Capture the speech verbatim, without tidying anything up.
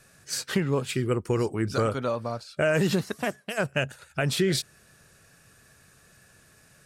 what she's got to put up with. Is that but, good or bad? Uh, and she's